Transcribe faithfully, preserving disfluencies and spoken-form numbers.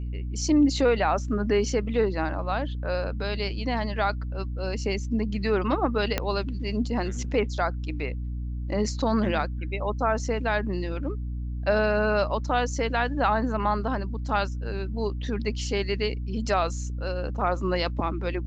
Şimdi şöyle aslında değişebiliyor janralar. Ee, böyle yine hani rock e, şeysinde gidiyorum ama böyle olabildiğince hani space rock gibi, e, stoner rock gibi o tarz şeyler dinliyorum. Ee, o tarz şeylerde de aynı zamanda hani bu tarz e, bu türdeki şeyleri Hicaz e, tarzında yapan böyle